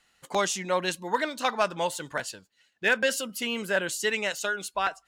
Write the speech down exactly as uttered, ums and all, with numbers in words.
Of course, you know this, but we're going to talk about the most impressive. There have been some teams that are sitting at certain spots